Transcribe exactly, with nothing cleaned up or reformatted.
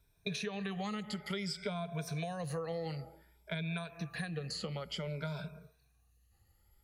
She only wanted to please God with more of her own and not dependent so much on God.